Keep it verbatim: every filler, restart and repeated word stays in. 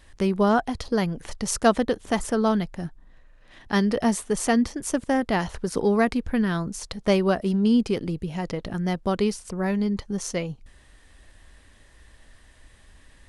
they were at length discovered at Thessalonica, and as the sentence of their death was already pronounced, they were immediately beheaded and their bodies thrown into the sea.